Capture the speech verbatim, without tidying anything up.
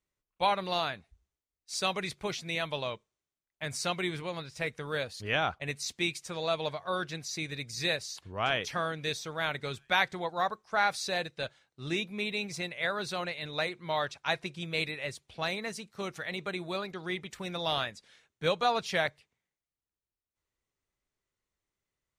Bottom line, somebody's pushing the envelope, and somebody was willing to take the risk. Yeah. And it speaks to the level of urgency that exists right. to turn this around. It goes back to what Robert Kraft said at the league meetings in Arizona in late March. I think he made it as plain as he could for anybody willing to read between the lines. Bill Belichick